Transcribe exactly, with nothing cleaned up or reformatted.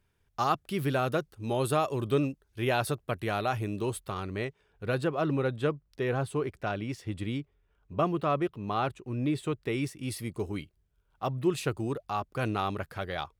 آپ کی ولادت موضع اردن ریاست پٹیالہ ہندوستان میں رجب المرجب تیرہ سو اکتالیس ہجری بمطابق مارچ انیس سو تئیس عیسوی کو ہوئی عبد الشکور آپ کا نام رکھا گیا.